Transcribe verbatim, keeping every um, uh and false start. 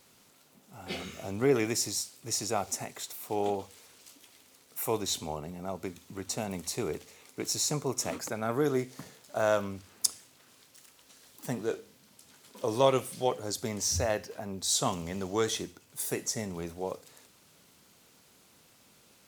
Um, and really, this is this is our text for for this morning, and I'll be returning to it. But it's a simple text, and I really um, think that a lot of what has been said and sung in the worship fits in with what